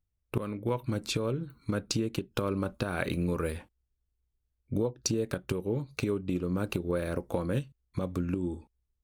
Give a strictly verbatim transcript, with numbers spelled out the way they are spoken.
Twon gwok macol matye ki tol matar ingute. Gwok tye ka tuku ki odilo ma kiwero kome ma blue.